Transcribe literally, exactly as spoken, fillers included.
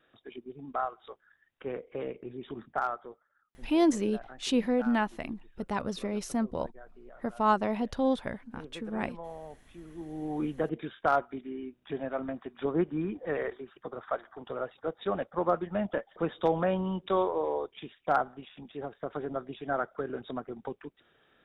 specie di rimbalzo che è il risultato. Pansy, she heard nothing, but that was very simple. Her father had told her not to write. I dati più stabili generalmente giovedì, eh, lì si potrà fare il punto della situazione. Probabilmente questo aumento oh, ci sta, ci sta facendo avvicinare a quello, insomma, che un po' tutti